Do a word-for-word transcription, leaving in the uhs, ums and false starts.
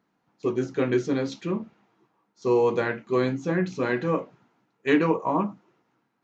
So this condition is true. So that coincides, right? uh, Either or.